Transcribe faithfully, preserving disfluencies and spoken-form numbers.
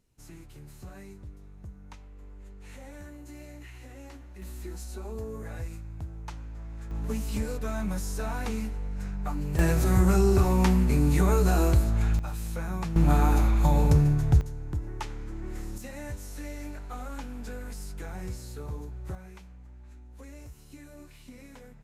Taking flight, hand in hand, it feels so right. With you by my side, I'm never alone. In your love, I found my home. Dancing under skies so bright.